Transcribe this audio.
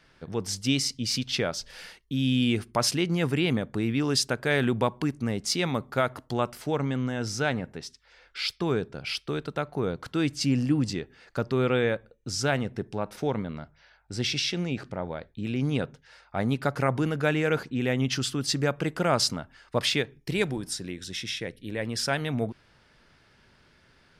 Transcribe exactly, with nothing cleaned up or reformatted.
вот здесь и сейчас. И в последнее время появилась такая любопытная тема, как платформенная занятость. Что это? Что это такое? Кто эти люди, которые заняты платформенно? Защищены их права или нет? Они как рабы на галерах или они чувствуют себя прекрасно? Вообще, требуется ли их защищать или они сами могут...